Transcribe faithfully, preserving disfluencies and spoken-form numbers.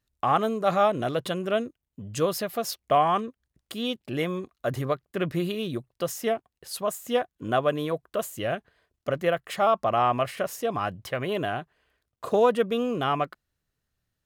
आनन्दः Nalachandran, Josephus Tan, कीत् Lim अधिवक्तृभिः युक्तस्य स्वस्य नवनियुक्तस्य प्रतिरक्षापरामर्शस्य माध्यमेन खोजबिङ्ग् नामक